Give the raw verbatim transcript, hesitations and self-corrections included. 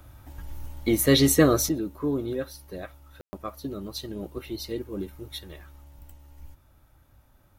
Il s'agissait ainsi de cours universitaires, faisant partie d'un enseignement officiel pour les fonctionnaires.